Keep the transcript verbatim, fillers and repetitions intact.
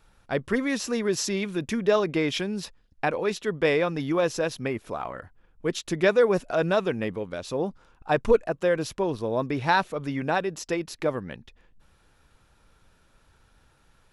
I previously received the two delegations at Oyster Bay on the U S S Mayflower, which, together with another naval vessel, I put at their disposal on behalf of the United States government.